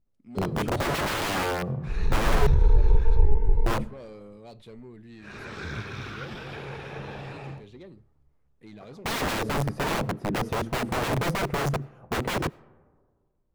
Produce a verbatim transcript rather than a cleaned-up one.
Moi, je pense que... tu vois, euh, regarde, Jamo, lui, il le P S G gagne. Et il a raison. C'est ça, c'est ça, c'est ça, c'est ça, c'est ça, c'est ça, c'est ça, c'est ça,